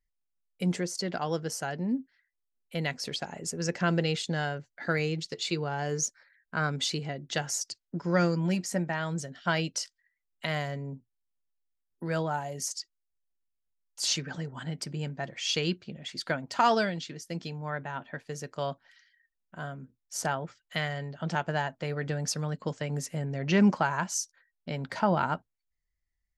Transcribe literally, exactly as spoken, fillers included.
interested all of a sudden in exercise. It was a combination of her age that she was. Um, she had just grown leaps and bounds in height and realized she really wanted to be in better shape. You know, she's growing taller and she was thinking more about her physical um, self. And on top of that, they were doing some really cool things in their gym class in co-op.